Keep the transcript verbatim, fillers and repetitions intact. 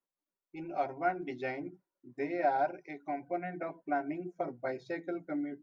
In urban design, they are a component of planning for bicycle commute